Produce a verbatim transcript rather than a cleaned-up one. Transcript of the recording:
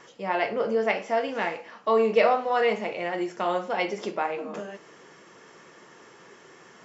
ya like no he was like selling like oh you get one more then it's like another discount so I just keep buying lor